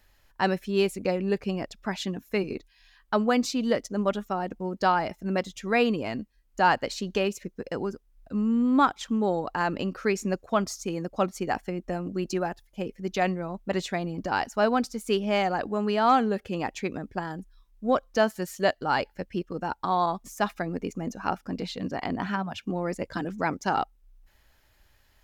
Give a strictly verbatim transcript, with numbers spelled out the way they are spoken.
um, a few years ago looking at depression of food. And when she looked at the modifiable diet for the Mediterranean diet that she gave to people, it was much more um, increase in the quantity and the quality of that food than we do advocate for the general Mediterranean diet. So I wanted to see here, like when we are looking at treatment plans, what does this look like for people that are suffering with these mental health conditions, and how much more is it kind of ramped up?